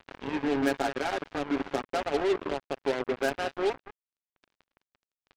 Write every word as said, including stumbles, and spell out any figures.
desenvolvimento agrário, Camilo Santana, hoje nosso atual governador,